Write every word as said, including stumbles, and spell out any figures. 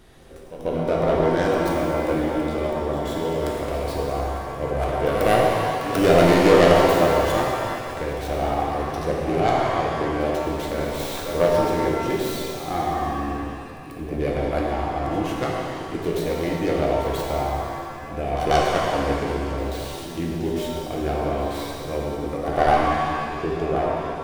Comunitat aragonesa va tenir dins de la programació de la seva obra teatral i a la nit hi haurà la Festa Rosa, que serà el Josep Pilar, el primer dels concerts grossos i greusis, un dia d'engany a la Musca, i tot seguit hi haurà la festa de Flashback, també que és un dels inputs al llarg del documental cultural.